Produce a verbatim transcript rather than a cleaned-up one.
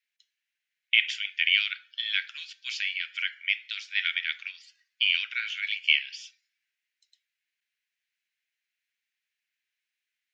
En su interior, la cruz poseía fragmentos de la Veracruz y otras reliquias.